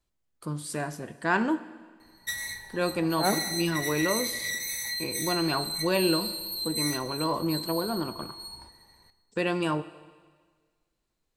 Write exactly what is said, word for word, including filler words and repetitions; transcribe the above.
O sea, cercano. Creo que no, porque ¿Ah? mis abuelos, eh, bueno, mi abuelo, porque mi abuelo, mi otro abuelo no lo conozco, pero mi abuelo